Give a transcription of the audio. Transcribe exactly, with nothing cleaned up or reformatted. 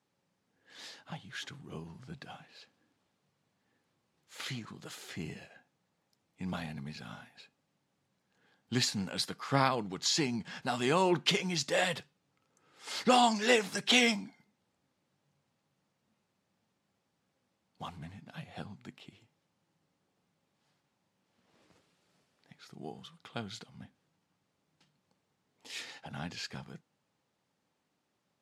I used to roll the dice, feel the fear in my enemy's eyes, listen as the crowd would sing, "Now the old king is dead. Long live the king!" One minute I held the key. Next the walls were closed on me. And I discovered